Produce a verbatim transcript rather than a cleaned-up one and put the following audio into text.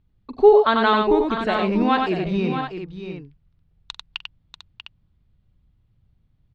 Ku ananko kita enua ebien.